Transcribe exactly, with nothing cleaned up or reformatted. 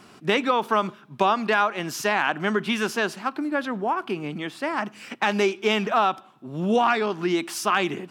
They go from bummed out and sad. Remember, Jesus says, how come you guys are walking and you're sad? And they end up wildly excited.